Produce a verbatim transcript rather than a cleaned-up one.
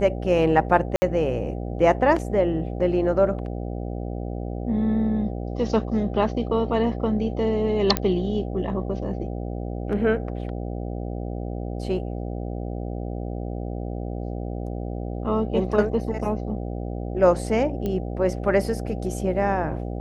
que en la parte de, de atrás del, del inodoro. Mm, eso es como un clásico para escondite de las películas o cosas así. Uh-huh. Sí. Oh, qué fuerte su caso. Lo sé, y pues por eso es que quisiera